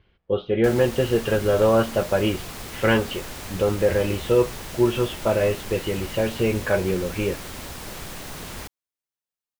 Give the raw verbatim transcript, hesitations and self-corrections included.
Posteriormente se trasladó hasta París, Francia, donde realizó cursos para especializarse en cardiología.